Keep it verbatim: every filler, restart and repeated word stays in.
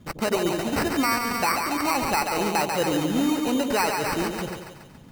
Putting peace of mind back in car shopping by putting you in the driver's seat